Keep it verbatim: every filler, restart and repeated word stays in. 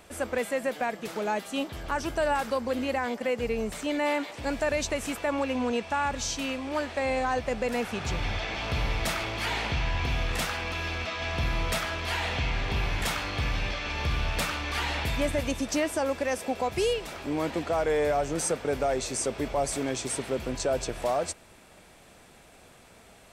Să preseze pe articulații, ajută la dobândirea încrederii în sine, întărește sistemul imunitar și multe alte beneficii. Este dificil să lucrezi cu copii? În momentul în care ajungi să predai și să pui pasiune și suflet în ceea ce faci,